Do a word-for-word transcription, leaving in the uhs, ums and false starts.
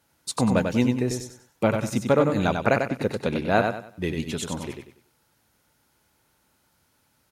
Los combatientes participaron en la práctica totalidad de dichos conflictos.